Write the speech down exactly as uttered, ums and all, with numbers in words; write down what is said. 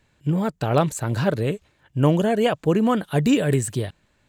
ᱱᱚᱶᱟ ᱛᱟᱲᱟᱢ ᱥᱟᱸᱜᱷᱟᱨ ᱨᱮ ᱱᱳᱝᱨᱟ ᱨᱮᱭᱟᱜ ᱯᱚᱨᱤᱢᱟᱱ ᱟᱹᱰᱤ ᱟᱹᱲᱤᱥ ᱜᱮᱭᱟ ᱾